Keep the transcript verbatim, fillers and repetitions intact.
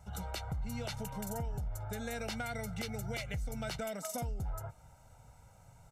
He up for parole, then let him out, I'm getting wet, that's on my daughter's soul.